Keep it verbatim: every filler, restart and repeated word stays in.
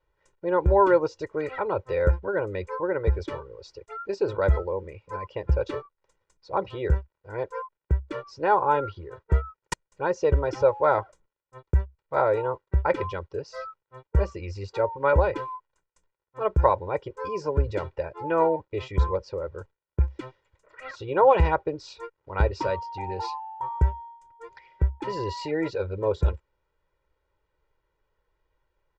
You know, more realistically, I'm not there. We're gonna make we're gonna make this more realistic. This is right below me, and I can't touch it. So I'm here, alright? So now I'm here. And I say to myself, wow, wow, you know, I could jump this. That's the easiest jump of my life. Not a problem. I can easily jump that. No issues whatsoever. So you know what happens when I decide to do this? This is a series of the most un